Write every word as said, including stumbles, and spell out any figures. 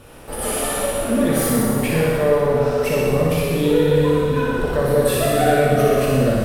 Nie chcę się to przełknąć i pokazać, że dużo osiągamy.